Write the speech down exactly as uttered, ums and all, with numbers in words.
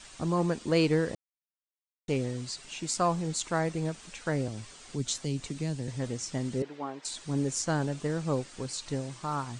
A moment later, stairs, she saw him striding up the trail, which they together had ascended once when the sun of their hope was still high.